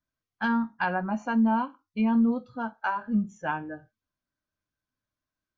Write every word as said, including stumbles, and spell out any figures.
un à La Massana et un autre à Arinsal.